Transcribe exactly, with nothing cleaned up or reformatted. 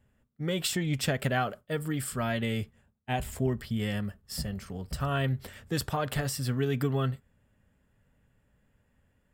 Make sure you check it out every Friday at four p.m. Central Time. This podcast is a really good one.